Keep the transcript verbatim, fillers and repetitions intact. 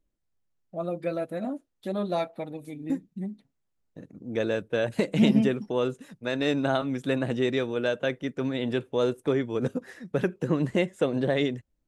मतलब गलत है ना। चलो लाख कर दो फिर भी। गलत है। Angel false. मैंने नाम इसलिए नाइजेरिया बोला था कि तुम एंजल फॉल्स को ही बोलो, पर तुमने समझा ही नहीं।